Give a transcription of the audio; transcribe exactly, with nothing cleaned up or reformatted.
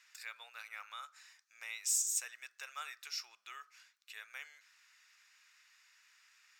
très bon dernièrement, mais ça limite tellement les touches aux deux que même